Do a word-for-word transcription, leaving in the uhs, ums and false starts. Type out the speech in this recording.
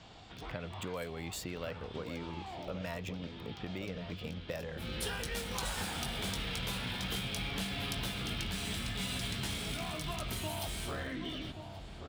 kind of joy where you see like what you imagined it to be and it became better.